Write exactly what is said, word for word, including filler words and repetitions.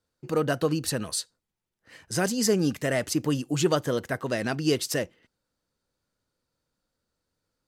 pro datový přenos. Zařízení, které připojí uživatel k takové nabíječce,